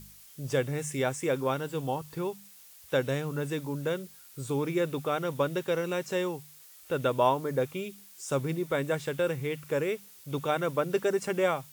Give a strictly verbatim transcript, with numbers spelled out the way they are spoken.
जॾहिं सियासी अॻवान जो मौतु थियो, तॾहिं हुन जे गुंडनि ज़ोरीअ दुकान बंदि करण लाइ चयो, त दॿाउ में ॾकी सभिनी पंहिंजा शटर हेठि करे दुकान बंदि करे छॾिया।